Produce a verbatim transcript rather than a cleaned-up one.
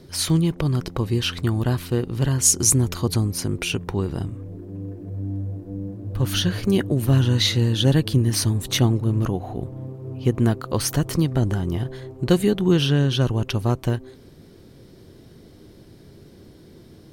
sunie ponad powierzchnią rafy wraz z nadchodzącym przypływem. Powszechnie uważa się, że rekiny są w ciągłym ruchu, jednak ostatnie badania dowiodły, że żarłaczowate